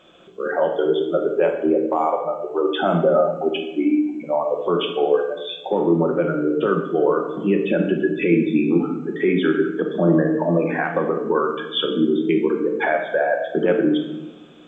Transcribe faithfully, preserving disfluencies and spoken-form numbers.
for help. There was another deputy at the bottom of the rotunda, which would be, you know, on the first floor. This courtroom would have been on the third floor. He attempted to tase you. The taser deployment, only half of it worked, so he was able to get past that. The deputies